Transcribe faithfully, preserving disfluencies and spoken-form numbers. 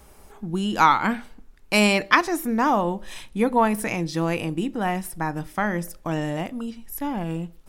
We are. And I just know you're going to enjoy and be blessed by the first, or let me say,